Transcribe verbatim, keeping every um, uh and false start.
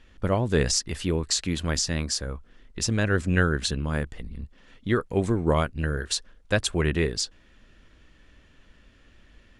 But all this, if you'll excuse my saying so, is a matter of nerves in my opinion. You're overwrought nerves. That's what it is.